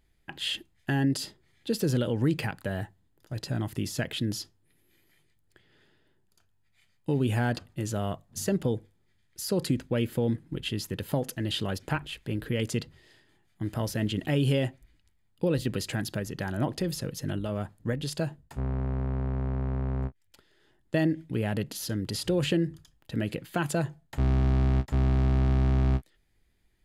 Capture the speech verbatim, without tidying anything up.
And just as a little recap there, if I turn off these sections, all we had is our simple sawtooth waveform, which is the default initialized patch being created on Pulse Engine A here. All I did was transpose it down an octave, so it's in a lower register. Then we added some distortion to make it fatter.